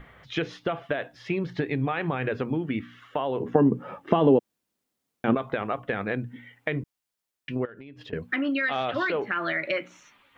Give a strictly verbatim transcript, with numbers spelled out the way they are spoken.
just stuff that seems to, in my mind, as a movie, follow from follow down, up, down, up, down, and and where it needs to. I mean, you're a storyteller. Uh, so, it's